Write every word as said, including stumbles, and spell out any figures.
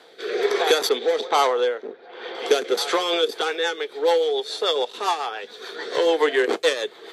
Got some horsepower there. Got the strongest dynamic roll so high over your head.